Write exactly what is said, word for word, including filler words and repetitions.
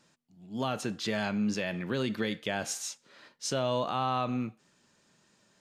lots of gems and really great guests. So um,